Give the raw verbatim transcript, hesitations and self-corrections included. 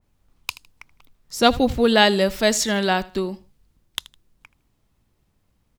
Seƒoƒo la le fesre la to.